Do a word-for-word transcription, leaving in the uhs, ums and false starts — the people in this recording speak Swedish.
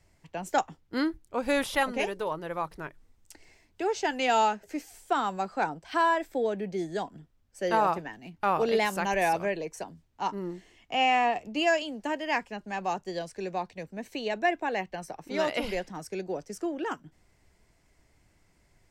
hjärtans dag. Mm. Och hur känner okay? du då när du vaknar? Då känner jag, fy fan vad skönt. Här får du Dion, säger ja. jag till Manny. Ja, och lämnar över liksom. Ja. Mm. Eh, det jag inte hade räknat med var att Dion skulle vakna upp med feber på alla hjärtans dag. För Nej. jag trodde att han skulle gå till skolan.